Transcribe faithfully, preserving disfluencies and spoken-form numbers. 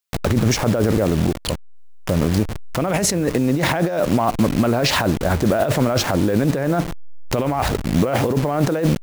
اكيد مفيش حد عايز يرجع للجول، فاهم قصدي؟ فانا بحس ان ان دي حاجه ما لهاش حل، هتبقى قفه ما لهاش حل، لان انت هنا طالما رايح اوروبا معناها انت لعيب